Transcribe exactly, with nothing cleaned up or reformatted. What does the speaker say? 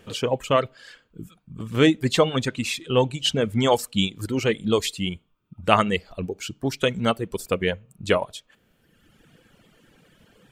Pierwszy obszar, wy, wyciągnąć jakieś logiczne wnioski w dużej ilości danych albo przypuszczeń i na tej podstawie działać.